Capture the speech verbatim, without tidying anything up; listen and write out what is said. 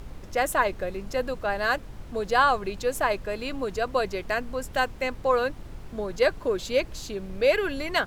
च्या सायकलींच्या दुकानांत म्हज्या आवडीच्यो सायकली म्हज्या बजेटांत बसतात तें पळोवन म्हजे खोशयेक शीममेर उरलीना.